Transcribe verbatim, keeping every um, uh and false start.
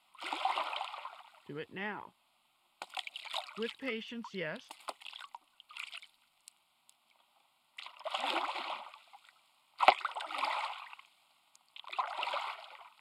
Do it now. With patience, yes.